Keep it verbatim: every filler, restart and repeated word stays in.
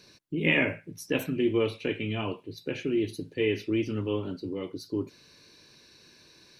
Yeah, it's definitely worth checking out, especially if the pay is reasonable and the work is good.